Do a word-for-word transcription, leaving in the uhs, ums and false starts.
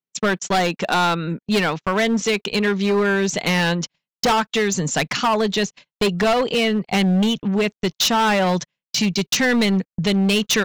experts like, um, you know, forensic interviewers and doctors and psychologists. They go in and meet with the child to determine the nature